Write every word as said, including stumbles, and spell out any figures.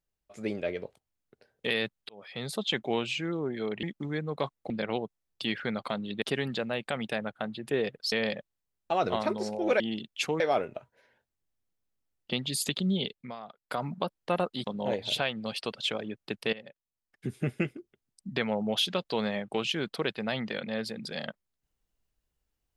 でいいんだけど。えーっと、偏差値ごじゅうより上の学校だろうっていう風な感じでいけるんじゃないかみたいな感じで、で、あ、まあでもちゃんとそこぐらいちょいはあるんだ。現実的に、まあ、頑張ったらいいの社員の人たちは言ってて、はいはい、でも模試だとね、ごじゅう取れてないんだよね、全然。